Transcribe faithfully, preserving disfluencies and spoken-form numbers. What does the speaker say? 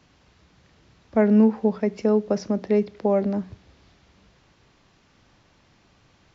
порнуху хотел посмотреть порно